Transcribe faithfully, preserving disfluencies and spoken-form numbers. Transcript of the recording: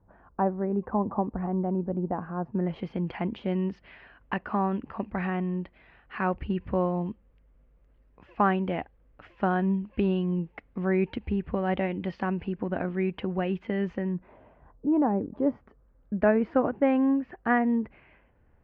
I really can't comprehend anybody that has malicious intentions. I can't comprehend how people find it fun being rude to people. I don't understand people that are rude to waiters and, you know, just those sort of things. And